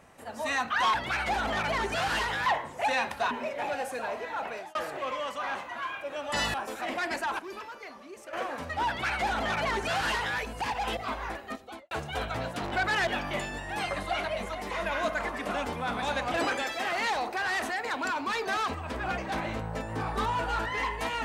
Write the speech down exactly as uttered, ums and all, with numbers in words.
Senta! Senta! O que tá acontecendo aí? O que tá pensando? Os coroas, olha, tô demorando mais. Rapaz, mas a ruiva é uma delícia. Para, para, para, peraí, o quê? A pessoa tá pensando, olha a outra, aquele de branco lá. Olha aqui, mas... Peraí, o cara, essa é minha mãe, a mãe não. Peraí, peraí.